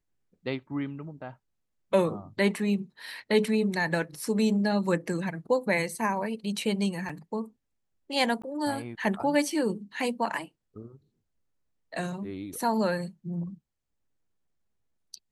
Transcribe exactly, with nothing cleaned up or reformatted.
Daydream đúng không ta? Ở Ờ. Daydream. Daydream là đợt Subin ờ, vừa từ Hàn Quốc về sao ấy, đi training ở Hàn Quốc. Nghe nó cũng ờ, Hay Hàn Quốc phải. ấy chứ, hay vãi. Ừ. Ờ, Thì xong rồi. Ừ.